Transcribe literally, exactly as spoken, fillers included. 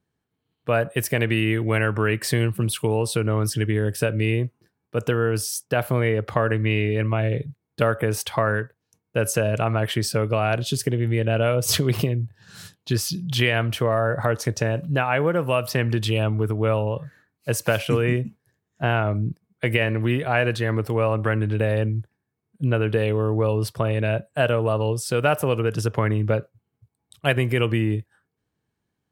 but it's going to be winter break soon from school. So no one's going to be here except me. But there was definitely a part of me in my darkest heart that said, I'm actually so glad it's just going to be me and Edo so we can just jam to our heart's content. Now, I would have loved him to jam with Will, especially. um, again, we I had a jam with Will and Brendan today, and another day where Will was playing at Edo levels. So that's a little bit disappointing, but I think it'll be